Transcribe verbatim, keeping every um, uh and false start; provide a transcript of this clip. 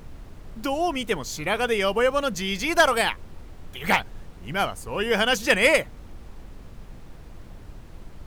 どう見ても白髪でヨボヨボのジジイだろが。っていうか今はそういう話じゃねえ。